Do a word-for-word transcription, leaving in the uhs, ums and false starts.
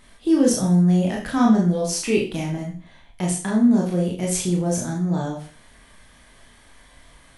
He was only a common little street gamin, as unlovely as he was unloved.